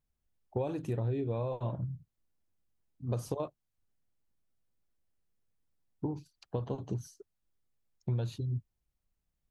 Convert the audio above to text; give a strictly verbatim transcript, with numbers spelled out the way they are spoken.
كواليتي رهيبة اه. بس هو شوف بطاطس ماشين.